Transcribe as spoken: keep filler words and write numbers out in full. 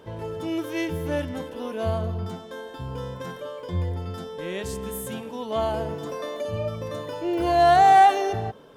Viver no plural, este singular